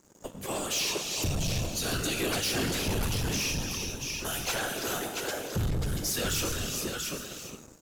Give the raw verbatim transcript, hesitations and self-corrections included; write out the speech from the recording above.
باش زندگی قشنگ من کردم سر شده سر شده